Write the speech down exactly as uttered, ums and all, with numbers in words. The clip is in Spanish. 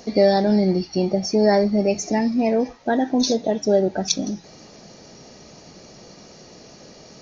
Se quedaron en distintas ciudades del extranjero para completar su educación.